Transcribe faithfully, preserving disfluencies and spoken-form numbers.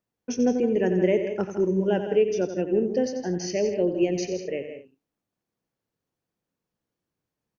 No tindran dret a formular precs o preguntes en seu d'Audiència prèvia.